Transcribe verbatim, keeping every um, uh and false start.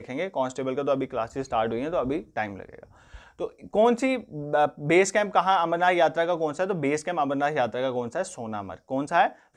देखेंगे। कांस्टेबल का तो अभी क्लासेस स्टार्ट हुई हैं तो अभी टाइम लगेगा। तो कौन सी बेस कैंप कहाँ अमरनाथ यात्रा का कौन सा है? तो बेस कैंप अमरनाथ यात्रा का कौन सा है? सोनामर्ग। कौन सा है?